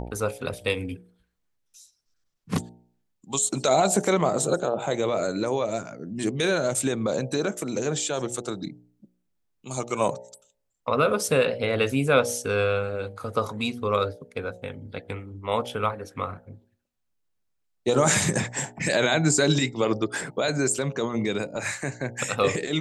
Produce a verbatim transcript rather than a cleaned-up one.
تظهر في الافلام دي. بص انت عايز اتكلم عن اسالك على حاجه بقى اللي هو بعيد عن الافلام بقى، انت ايه رايك في الاغاني الشعبي الفتره دي؟ مهرجانات. والله بس هي لذيذة، بس آه، كتخبيط ورقص وكده فاهم، لكن ما اقعدش الواحد يسمعها. يعني واحد انا عندي سؤال ليك برضو، واحد زي اسلام كمان كده. اهو.